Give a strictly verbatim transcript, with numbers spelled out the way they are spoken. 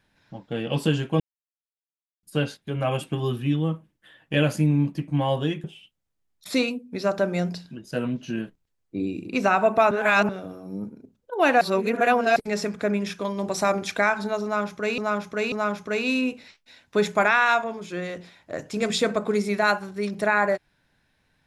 Ok. Ou seja, quando disseste que andavas pela vila, era assim tipo uma aldeia? Sim, exatamente. Isso era muito giro. E, e dava para andar. Não não era só, o Guilherme andava, tinha sempre caminhos onde não passavam muitos carros, e nós andávamos por aí, andávamos por aí, andávamos por aí, depois parávamos, eh, eh, tínhamos sempre a curiosidade de entrar.